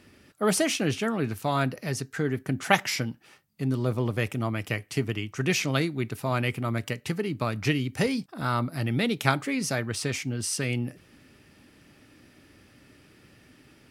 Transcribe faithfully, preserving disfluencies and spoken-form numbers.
A recession is generally defined as a period of contraction in the level of economic activity. Traditionally, we define economic activity by G D P, um, and in many countries, a recession is seen